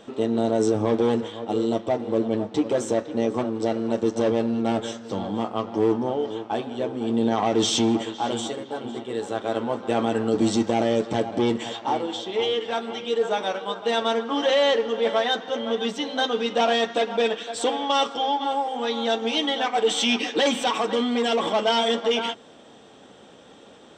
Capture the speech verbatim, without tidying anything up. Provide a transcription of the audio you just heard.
নারাজ হবেন। আল্লাহ পাক বলবেন ঠিক আছে আপনি এখন জান্নাতে যাবেন না। তুম্মা আকুমু আইয়ামিনিল আরশি, আরশের ডান দিকের জায়গার মধ্যে আমার নবীজি দাঁড়ায় থাকবেন। আরশের ডান দিকের জায়গার মধ্যে আমার নূরের নবী হায়াতুন নবী জিন্দা নবী দাঁড়ায় থাকবেন। সুম্মা আকুমু আইয়ামিনিল আরশি লাইসা আহাদুম মিনাল খালায়েক